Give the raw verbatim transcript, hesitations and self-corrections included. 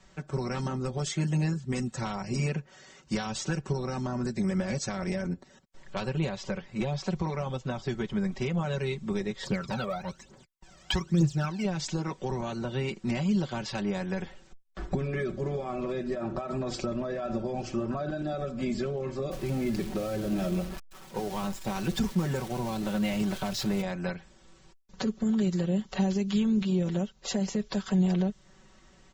Programmamda hoş geldiniz. Men Tahir. Yaşlar programmamyzy dinlemäge çagyrýan. Gaderli yaşlar, yaşlar programmasyna söhbetimizin temalary bugünkü sizlerden ibaret. Türkmenistanly yaşlar gurbanlygy nähili garşy alýarlar? Günlük gurbanlygy diýen garnaşlaryna ýa-da goňşularyna aýlanýarlar, gize bolsa iňillikle aýlanýarlar. Awganstanly türkmenler gurbanlygy nähili garşy alýarlar? Türkmen gydlary täze giyim giýýärler, şäýsep takanýarlar.